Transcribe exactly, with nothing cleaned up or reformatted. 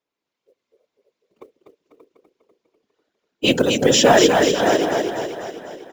Игры смешариков.